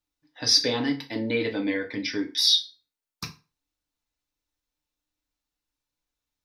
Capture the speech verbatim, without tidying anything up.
Hispanic, and Native American troops.